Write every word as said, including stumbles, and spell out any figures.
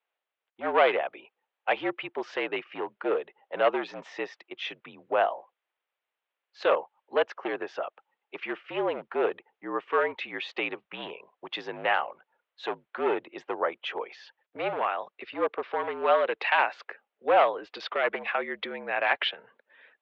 You're right, Abby. I hear people say they feel good, and others insist it should be well. So, let's clear this up. If you're feeling good, you're referring to your state of being, which is a noun, so good is the right choice. Meanwhile, if you are performing well at a task, well is describing how you're doing that action.